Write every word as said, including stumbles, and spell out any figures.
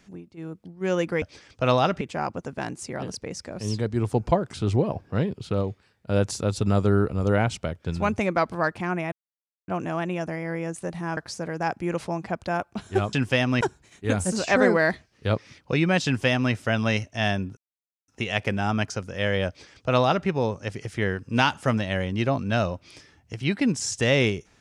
we do a really great, but a lot of job with events here on the Space Coast. And you got beautiful parks as well, right? So uh, that's that's another another aspect. And it's one thing about Brevard County. I don't know any other areas that have parks that are that beautiful and kept up. Yep. And family. Yeah. This is everywhere. Yep. Well, you mentioned family friendly and the economics of the area, but a lot of people, if if you're not from the area and you don't know, if you can stay